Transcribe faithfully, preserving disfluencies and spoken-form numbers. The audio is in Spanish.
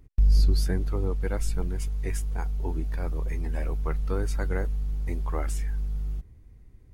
Su centro de operaciones está ubicado en el aeropuerto de Zagreb, en Croacia.